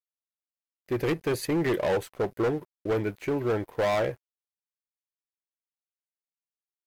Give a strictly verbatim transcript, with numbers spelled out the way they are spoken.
Die dritte Singleauskopplung "When the Children Cry"